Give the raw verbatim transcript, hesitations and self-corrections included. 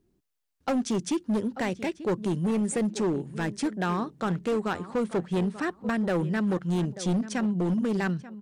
Ông chỉ trích những cải cách của kỷ nguyên dân chủ và trước đó còn kêu gọi khôi phục hiến pháp ban đầu năm một nghìn chín trăm bốn mươi lăm.